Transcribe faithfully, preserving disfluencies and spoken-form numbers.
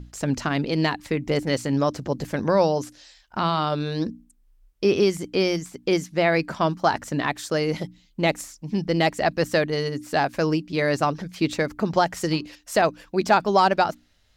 some time in that food business in multiple different roles, um, is is is very complex. And actually, next the next episode is uh, for leap year is on the future of complexity. So we talk a lot about